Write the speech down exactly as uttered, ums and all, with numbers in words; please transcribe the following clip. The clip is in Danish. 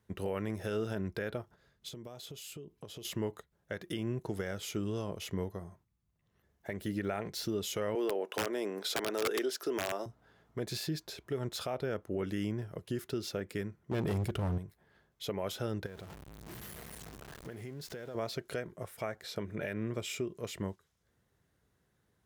En dronning havde han en datter, som var så sød og så smuk, at ingen kunne være sødere og smukkere. Han gik i lang tid og sørgede over dronningen, som han havde elsket meget, men til sidst blev han træt af at bo alene og giftede sig igen med en enkedronning, som også havde en datter. Men hendes datter var så grim og fræk, som den anden var sød og smuk.